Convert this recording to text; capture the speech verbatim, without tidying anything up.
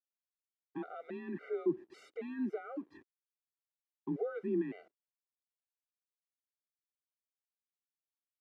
A man who stands out? A worthy man.